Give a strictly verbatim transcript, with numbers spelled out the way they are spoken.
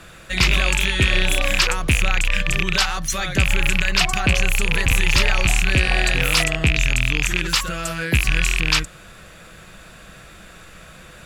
Abfuck, Bruder, Abfuck, dafür sind deine Punches so witzig wie Auschwitz. Ja, Mann, ich hab so viele Styles, Hashtag